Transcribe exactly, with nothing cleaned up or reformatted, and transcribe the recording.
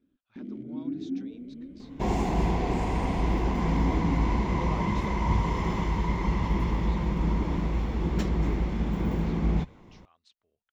I had the wildest dreams concerning... transport